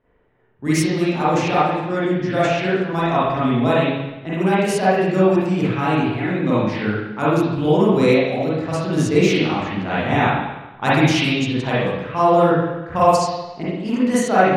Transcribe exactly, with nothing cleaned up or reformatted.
Recently, I was shopping for a new dress shirt for my upcoming wedding, and when I decided to go with the Heidi herringbone shirt, I was blown away at all the customization options I have. I could change the type of collar, cuffs, and even decide